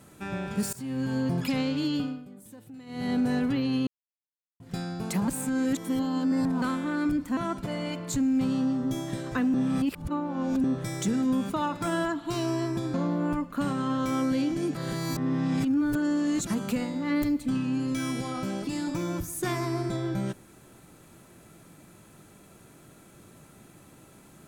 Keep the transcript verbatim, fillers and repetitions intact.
The suitcase of memory tosses them on topic to me. I'm going too far ahead or calling. I can't hear what you've said.